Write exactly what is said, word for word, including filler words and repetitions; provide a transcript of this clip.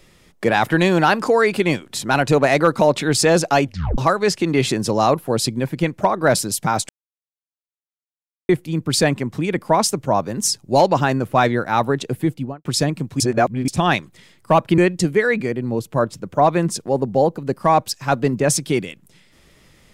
Good afternoon. I'm Corey Canute. Manitoba Agriculture says ideal harvest conditions allowed for significant progress this past fifteen percent complete across the province, well behind the five-year average of fifty-one percent completed at this time. Crop good to very good in most parts of the province, while the bulk of the crops have been desiccated.